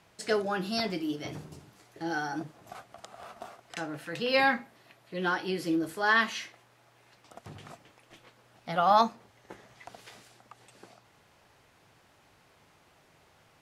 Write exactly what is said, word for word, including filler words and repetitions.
Let's go one-handed even. Um, cover for here. If you're not using the flash at all.